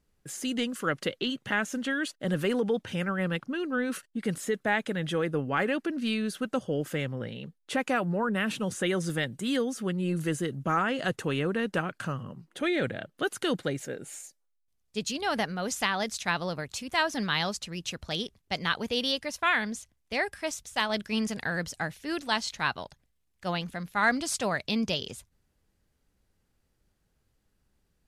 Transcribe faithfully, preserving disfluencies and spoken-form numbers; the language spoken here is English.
Seating for up to eight passengers, an available panoramic moonroof, you can sit back and enjoy the wide-open views with the whole family. Check out more national sales event deals when you visit buy a toyota dot com. Toyota, let's go places. Did you know that most salads travel over two thousand miles to reach your plate? But not with eighty acres Farms. Their crisp salad greens and herbs are food less traveled, going from farm to store in days.